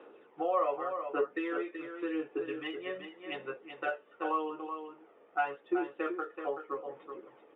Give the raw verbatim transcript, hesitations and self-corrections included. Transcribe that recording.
Moreover, the theory considers the dominion and the Thessalonians as two separate cultural entities.